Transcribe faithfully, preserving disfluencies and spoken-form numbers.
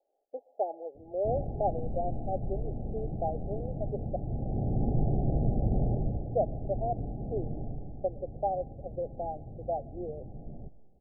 This sum was more money than had been received by any of the sons. Yes, perhaps two from the tithes of their farms for that year.